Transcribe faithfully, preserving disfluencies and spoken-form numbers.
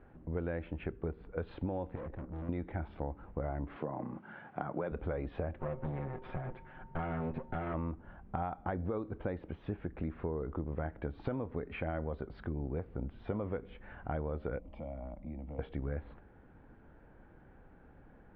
relationship with a small theatre company in Newcastle, where I'm from, uh, where the play's set, where the unit's set, and um, uh, I wrote the play specifically for a group of actors, some of which I was at school with, and some of which I was at uh, university with.